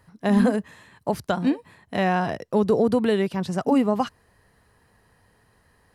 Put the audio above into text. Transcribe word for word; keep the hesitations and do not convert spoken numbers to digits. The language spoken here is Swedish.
Mm. Ofta. Mm. Eh, och, då, och då blir det kanske så här, oj vad vackert.